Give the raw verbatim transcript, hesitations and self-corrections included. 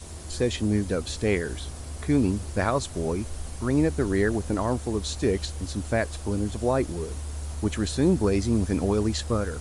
Session moved upstairs, Cooney, the houseboy, bringing up the rear with an armful of sticks and some fat splinters of lightwood, which were soon blazing with an oily sputter.